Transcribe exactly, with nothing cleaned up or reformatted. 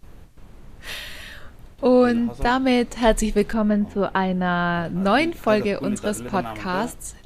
Und damit herzlich willkommen zu einer neuen Folge unseres Podcasts